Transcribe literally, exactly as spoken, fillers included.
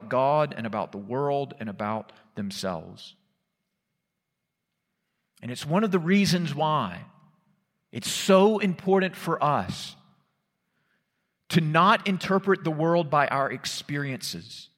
God and about the world and about themselves. And it's one of the reasons why it's so important for us to not interpret the world by our experiences,